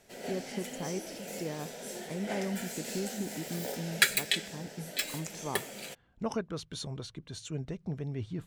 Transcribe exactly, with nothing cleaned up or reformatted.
der zur Zeit der Einweihung dieser Kirche eben im Vatikan im Amt war. Noch etwas Besonderes gibt es zu entdecken, wenn wir hier